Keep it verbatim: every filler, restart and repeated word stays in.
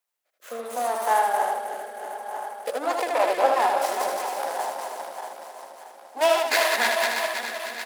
そんな思ってたよりご飯ね